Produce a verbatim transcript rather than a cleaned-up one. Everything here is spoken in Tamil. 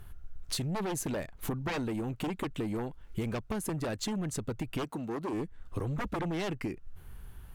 சின்ன வயசுல ஃபுட்பால்லயும் கிரிக்கெட்லயும் எங்க அப்பா செஞ்ச அச்சீவ்மெண்ட்ஸ பத்தி கேட்கும்போது ரொம்ப பெருமையா இருக்கு.